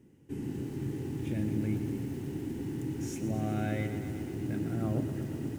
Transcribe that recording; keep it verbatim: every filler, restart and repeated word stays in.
Gently slide them out.